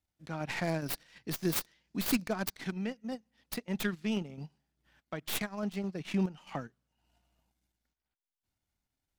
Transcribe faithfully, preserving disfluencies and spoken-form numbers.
God has is this, we see God's commitment to intervening by challenging the human heart.